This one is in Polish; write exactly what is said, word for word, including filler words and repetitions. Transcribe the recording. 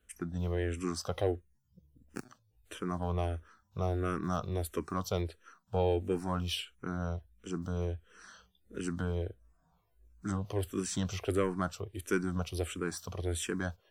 Wtedy nie będziesz dużo skakał, trenował na, na, na, na, na sto procent, bo, bo wolisz, żeby, żeby, żeby po prostu to ci nie przeszkadzało w meczu i wtedy w meczu zawsze dajesz sto procent z siebie